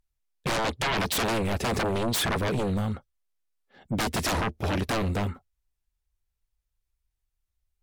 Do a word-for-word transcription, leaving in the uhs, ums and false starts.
Jag har mått dåligt så länge att jag inte minns hur det var innan. Bitit ihop och hållit andan.